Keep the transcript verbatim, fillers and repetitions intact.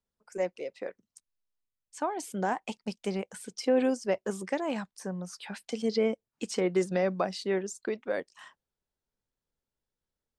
zevkle yapıyorum. Sonrasında ekmekleri ısıtıyoruz ve ızgara yaptığımız köfteleri içeri dizmeye başlıyoruz Squidward.